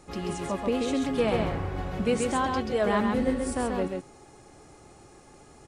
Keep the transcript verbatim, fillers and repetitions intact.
For patient care, they started their ambulance service.